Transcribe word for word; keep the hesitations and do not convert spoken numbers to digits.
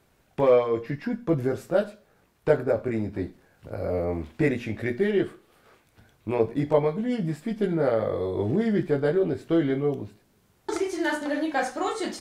по чуть-чуть подверстать тогда принятый э, перечень критериев, ну, вот, и помогли действительно выявить одаренность в той или иной области. Зритель нас наверняка спросит,